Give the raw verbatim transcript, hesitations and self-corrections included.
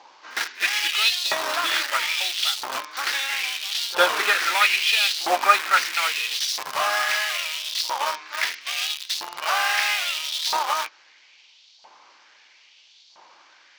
Don't forget to like and share more great pressing ideas.